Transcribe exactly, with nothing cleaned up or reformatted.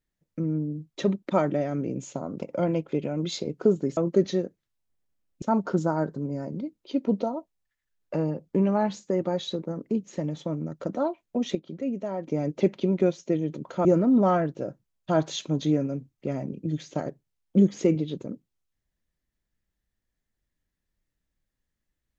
ım, çabuk parlayan bir insandı. Örnek veriyorum, bir şey kızdıysa kavgacıysam kızardım yani. Ki bu da e, üniversiteye başladığım ilk sene sonuna kadar o şekilde giderdi. Yani tepkimi gösterirdim. Ka- yanım vardı. Tartışmacı yanım, yani yüksel yükselirdim.